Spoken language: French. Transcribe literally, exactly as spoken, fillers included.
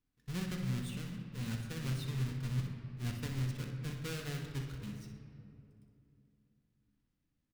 L'intervention et la formation notamment, la formation auteur-entreprise.